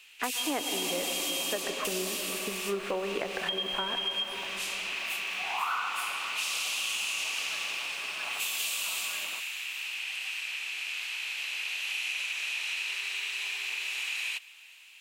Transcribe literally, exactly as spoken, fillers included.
I can't eat it, said the queen, looking ruefully at the honey pot.